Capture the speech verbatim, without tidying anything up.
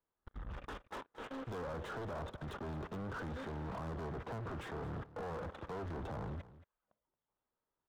There are trade-offs between increasing either the temperature or exposure time.